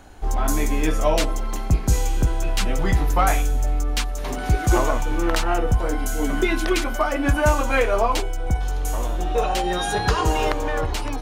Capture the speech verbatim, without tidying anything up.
My nigga, it's over. And we can fight. You got to learn how to fight before you. Bitch, we can fight in this elevator, ho. I'm the American